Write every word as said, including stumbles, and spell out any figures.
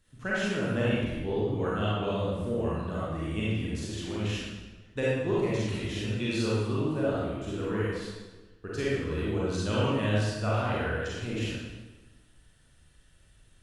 Impression of many people who are not well informed on the Indian situation that book education is of little value to the race, particularly what is known as the higher education.